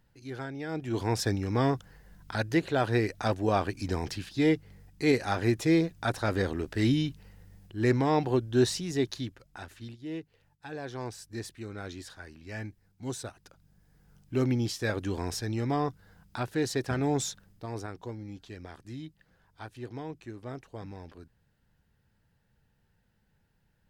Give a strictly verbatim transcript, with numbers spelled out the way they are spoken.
Iranien du renseignement a déclaré avoir identifié et arrêté à travers le pays les membres de six équipes affiliées à l'agence d'espionnage israélienne Mossad. Le ministère du Renseignement a fait cette annonce dans un communiqué mardi, affirmant que vingt-trois membres